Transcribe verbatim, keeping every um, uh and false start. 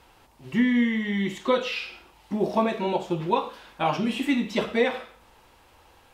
du scotch pour remettre mon morceau de bois. Alors je me suis fait des petits repères.